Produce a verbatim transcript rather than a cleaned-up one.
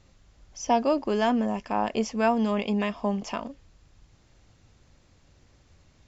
Sago Gula Melaka is well known in my hometown